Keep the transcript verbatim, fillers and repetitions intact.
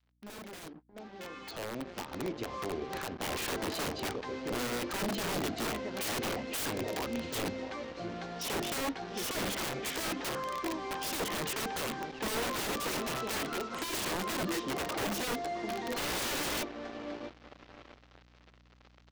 从法律角度看待社会现象，与专家意见指点生活理念。请听现场说法，现场说法为实践挑战咨询问题的空间。